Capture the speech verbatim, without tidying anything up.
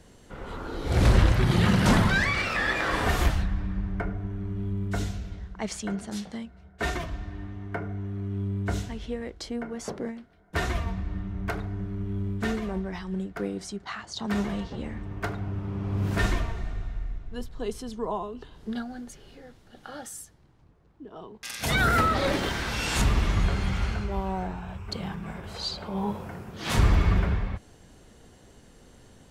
I've seen something. I hear it too, whispering. You remember how many graves you passed on the way here. This place is wrong. No one's here but us. No. Mara Dammer's soul.